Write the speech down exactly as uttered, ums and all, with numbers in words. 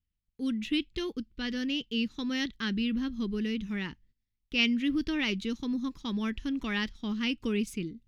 উদ্বৃত্ত উৎপাদনে এই সময়ত আৱিৰ্ভাৱ হ'বলৈ ধৰা কেন্দ্ৰীভূত ৰাজ্যসমূহক সমৰ্থন কৰাত সহায় কৰিছিল।